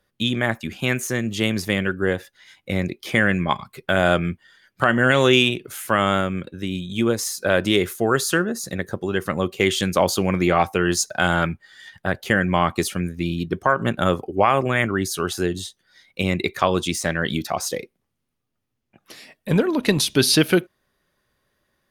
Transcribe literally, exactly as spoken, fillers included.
E. Matthew Hansen, James Vandergriff, and Karen Mock, um, primarily from the U S Uh, D A Forest Service in a couple of different locations. Also, one of the authors, um, uh, Karen Mock, is from the Department of Wildland Resources and Ecology Center at Utah State. And they're looking specific